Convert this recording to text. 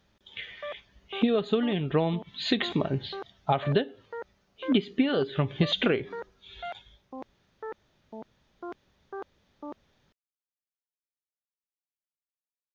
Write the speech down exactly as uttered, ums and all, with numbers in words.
He was only in Rome six months. After that, he disappears from history.